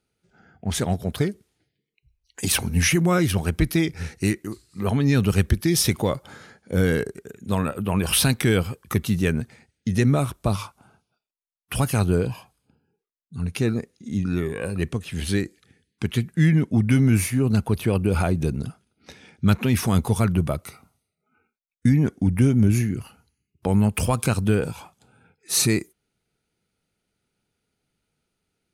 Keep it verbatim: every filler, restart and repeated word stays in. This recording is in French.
On s'est rencontrés. Ils sont venus chez moi, ils ont répété. Et leur manière de répéter, c'est quoi ? euh, dans, la, dans leurs cinq heures quotidiennes, ils démarrent par trois quarts d'heure, dans lesquels, ils, à l'époque, ils faisaient peut-être une ou deux mesures d'un quatuor de Haydn. Maintenant, ils font un choral de Bach. Une ou deux mesures. Pendant trois quarts d'heure. C'est